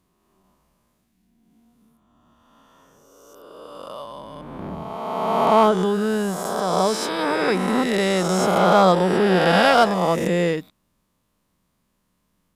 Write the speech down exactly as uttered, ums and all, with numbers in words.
아, 너는 진짜 친구가 있는데 너 진짜 나 너무 맨날 가는 거 같아.